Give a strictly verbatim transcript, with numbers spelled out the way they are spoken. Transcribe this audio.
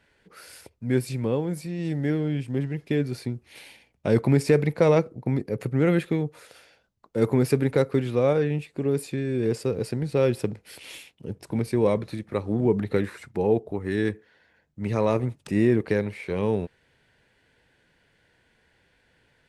meus irmãos e meus, meus brinquedos, assim. Aí eu comecei a brincar lá. come- Foi a primeira vez que eu, eu comecei a brincar com eles lá, e a gente criou esse, essa, essa amizade, sabe? Eu comecei o hábito de ir pra rua, brincar de futebol, correr, me ralava inteiro, caía no chão.